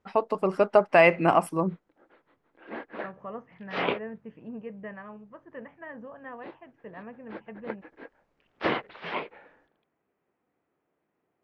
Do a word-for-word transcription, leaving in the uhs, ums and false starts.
نحطه في الخطة بتاعتنا اصلا. طب خلاص احنا كده متفقين جدا، انا مبسوطه ان احنا ذوقنا واحد في الاماكن اللي بنحب